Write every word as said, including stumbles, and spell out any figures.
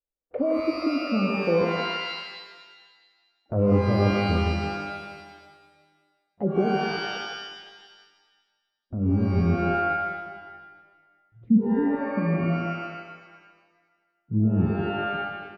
Courtesy transport. A guest. Alone. To